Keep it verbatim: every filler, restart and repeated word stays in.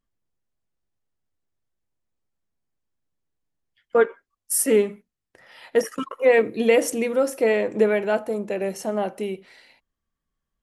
Por- sí, es como que lees libros que de verdad te interesan a ti.